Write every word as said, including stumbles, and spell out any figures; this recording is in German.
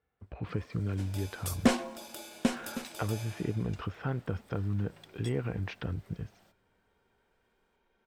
professionalisiert haben. Aber es ist eben interessant, dass da so eine Leere entstanden ist.